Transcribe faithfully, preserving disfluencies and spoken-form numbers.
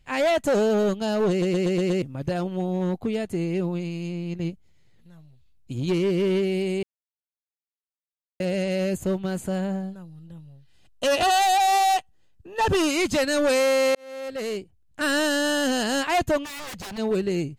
ayato ngawe madamu kuyate wili namu ye so masa namu namu eh nabi jenewele ah ayato ngawe jenewele